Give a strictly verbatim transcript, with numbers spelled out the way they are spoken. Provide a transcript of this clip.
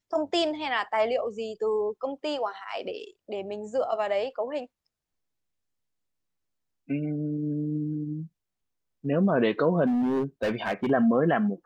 thông tin hay là tài liệu gì từ công ty của Hải để để mình dựa vào đấy cấu hình? Uhm, nếu mà để cấu hình như tại vì Hải chỉ làm mới làm một